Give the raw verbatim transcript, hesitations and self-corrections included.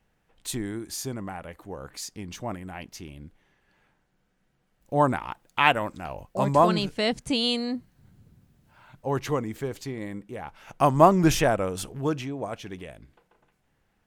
to cinematic works in twenty nineteen. Or not. I don't know. Or Among twenty fifteen. Or twenty fifteen, yeah. Among the Shadows, would you watch it again?